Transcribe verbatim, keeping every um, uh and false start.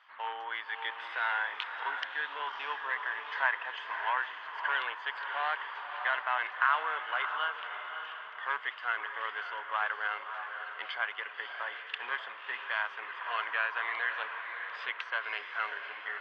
Always a good sign. Always a good little deal breaker to try to catch some largies. It's currently six o'clock. Got about an hour of light left. Perfect time to throw this little glide around and try to get a big bite. And there's some big bass in this pond, guys. I mean, there's like six, seven, eight pounders in here.